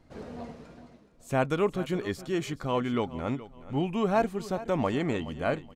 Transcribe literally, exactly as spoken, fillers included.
Serdar Ortaç'ın eski eşi Kavli Lognan, bulduğu her fırsatta Miami'ye gider,